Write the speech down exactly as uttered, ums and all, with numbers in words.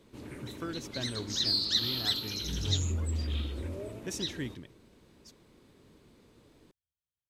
prefer to spend their weekends reenacting World War Two. This intrigued me.